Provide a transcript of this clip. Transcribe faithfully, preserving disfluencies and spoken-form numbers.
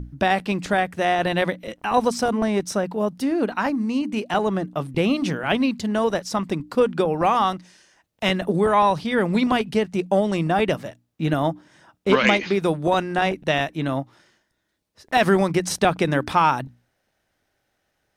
backing track that and every all of a sudden it's like, well, dude, I need the element of danger. I need to know that something could go wrong, and we're all here, and we might get the only night of it, you know? It right. might be the one night that, you know, everyone gets stuck in their pod.